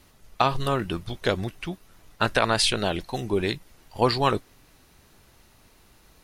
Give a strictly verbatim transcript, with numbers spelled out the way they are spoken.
Arnold Bouka Moutou, international congolais, rejoint le